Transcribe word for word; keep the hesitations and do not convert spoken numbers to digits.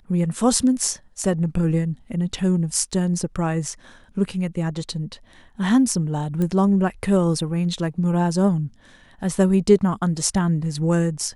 "Reinforcements?" said Napoleon, in a tone of stern surprise, looking at the adjutant, a handsome lad with long black curls arranged like Murat's own, as though he did not understand his words.